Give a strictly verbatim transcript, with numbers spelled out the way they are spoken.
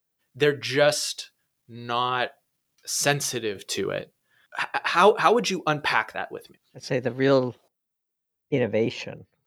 they're just not sensitive to it. H- how how would you unpack that with me? I'd say the real innovation